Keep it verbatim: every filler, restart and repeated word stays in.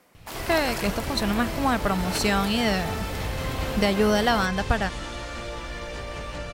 Que, que esto funciona más como de promoción y de, de ayuda a la banda para